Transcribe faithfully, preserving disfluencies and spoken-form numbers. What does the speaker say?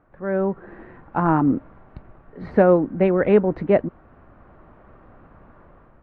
through. Um, so they were able to get